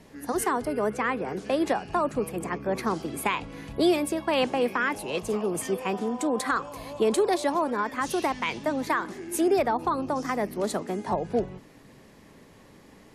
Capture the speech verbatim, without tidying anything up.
从小就由家人背着到处参加歌唱比赛，因缘机会被发掘进入西餐厅驻唱。演出的时候呢，他坐在板凳上，激烈的晃动他的左手跟头部。